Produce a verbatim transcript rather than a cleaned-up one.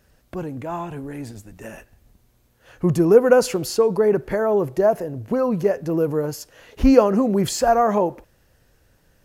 but in God who raises the dead, who delivered us from so great a peril of death and will yet deliver us, he on whom we've set our hope.